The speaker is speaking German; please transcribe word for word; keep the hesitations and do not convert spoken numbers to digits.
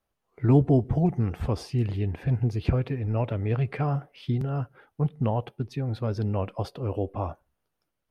Lobopoden-Fossilien finden sich heute in Nordamerika, China und Nord- beziehungsweise Nordosteuropa.